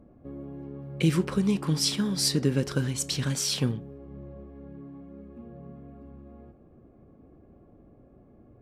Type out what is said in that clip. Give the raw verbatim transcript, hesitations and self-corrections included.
et vous prenez conscience de votre respiration.